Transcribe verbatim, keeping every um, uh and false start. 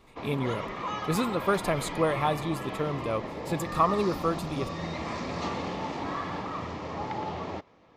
in Europe. This isn't the first time Square has used the term, though, since it commonly referred to the